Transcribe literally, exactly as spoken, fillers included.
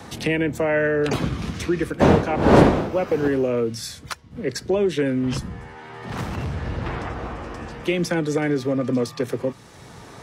Cannon fire, three different helicopters, weapon reloads, explosions. Game sound design is one of the most difficult.